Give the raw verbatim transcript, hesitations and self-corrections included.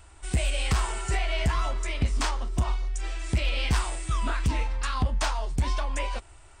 Set it off, set it off in this motherfucker. Set it off, my click all dogs, bitch don't make a